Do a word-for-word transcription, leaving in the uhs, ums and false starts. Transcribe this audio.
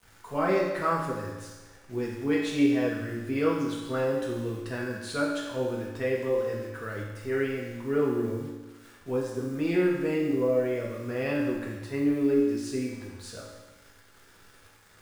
quiet confidence with which he had revealed his plan to Lieutenant Such over the table in the Criterion grill room was the mere vainglory of a man who continually deceived himself.